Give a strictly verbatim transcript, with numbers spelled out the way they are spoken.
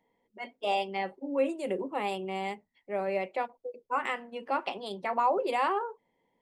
Bên chàng nè, phú quý như nữ hoàng nè, rồi, ờ, trong khi có anh như có cả ngàn châu báu vậy đó.